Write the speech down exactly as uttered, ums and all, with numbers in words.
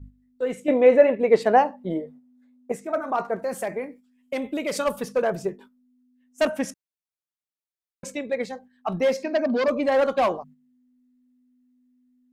तो इसकी major implication है ये। इसके बाद हम बात करते हैं second, implication of fiscal deficit. Sir fiscal की इंप्लीकेशन, अब देश के अंदर अगर बोरो की जाएगा तो क्या होगा,